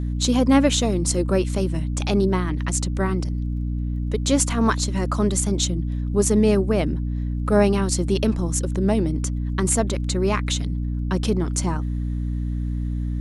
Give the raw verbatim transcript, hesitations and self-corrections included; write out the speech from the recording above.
She had never shown so great favour to any man as to Brandon, but just how much of her condescension was a mere whim, growing out of the impulse of the moment and subject to reaction, I could not tell.